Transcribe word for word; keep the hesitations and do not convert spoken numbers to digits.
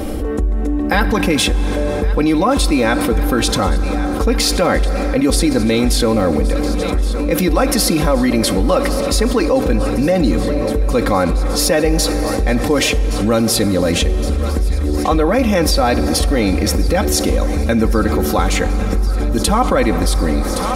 Application. When you launch the app for the first time, click Start and you'll see the main Sonar window. If you'd like to see how readings will look, simply open Menu, click on Settings, and push Run Simulation. On the right-hand side of the screen is the depth scale and the vertical flasher. The top right of the screen